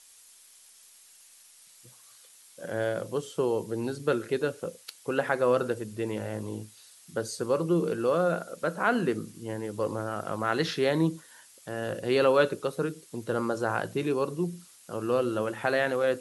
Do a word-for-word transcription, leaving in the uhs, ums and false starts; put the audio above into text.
آآ بُص، هو بالنسبة لكده فكل حاجة واردة في الدنيا يعني، بس برضه اللي هو باتعلّم، يعني ب ما معلش يعني آآ هي لو وقعت اتكسرت، أنت لمّا زعّقت لي برضه أو اللي هو لو الحالة يعني وقعت